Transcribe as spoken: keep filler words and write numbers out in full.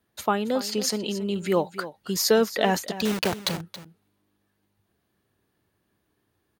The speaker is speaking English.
Final season in New York, he served as the team captain.